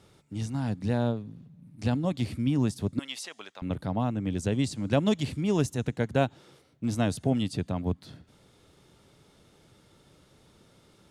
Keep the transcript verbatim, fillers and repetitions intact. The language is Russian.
не знаю, для, для многих милость, вот, ну не все были там наркоманами или зависимыми, для многих милость — это когда, не знаю, вспомните там вот